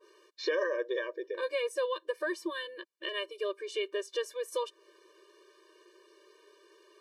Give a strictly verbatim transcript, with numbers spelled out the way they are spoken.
Sure, I'd be happy to. Okay, so what, the first one, and I think you'll appreciate this, just with social